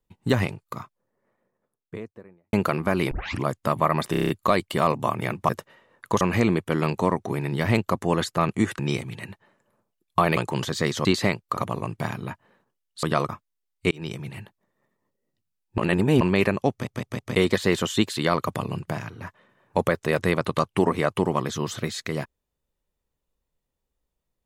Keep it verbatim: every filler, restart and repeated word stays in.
ja Henkkaa. Peterin ja Henkan väliin laittaa varmasti kaikki Albanian paet, koska on helmipöllön korkuinen ja Henkka puolestaan yhtnieminen. Aina kun se seisoo siis Henkka-kavallon päällä. Se on jalka, ei nieminen. Monen on meidän opettaja, eikä seiso siksi jalkapallon päällä. Opettajat eivät ota turhia turvallisuusriskejä.